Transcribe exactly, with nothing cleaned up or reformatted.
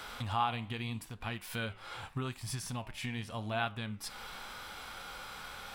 hard and getting into the paint for really consistent opportunities allowed them to